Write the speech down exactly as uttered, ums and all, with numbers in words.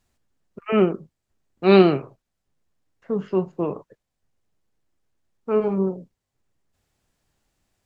うん、うん。そうそうそう。うん。